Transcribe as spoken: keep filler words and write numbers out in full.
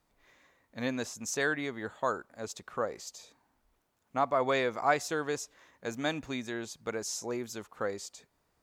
and in the sincerity of your heart as to Christ, not by way of eye service as men pleasers, but as slaves of Christ,